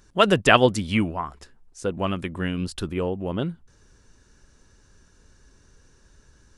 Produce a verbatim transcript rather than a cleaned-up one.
"What the devil do you want?" said one of the grooms to the old woman.